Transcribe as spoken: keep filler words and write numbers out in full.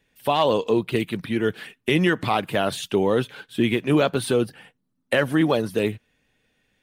Follow OK Computer in your podcast stores so you get new episodes every Wednesday.